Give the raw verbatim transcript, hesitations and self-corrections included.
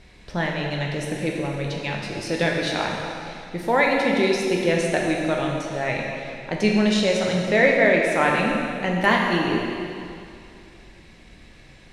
planning, and I guess the people I'm reaching out to, so don't be shy. Before I introduce the guest that we've got on today, I did want to share something very, very exciting, and that is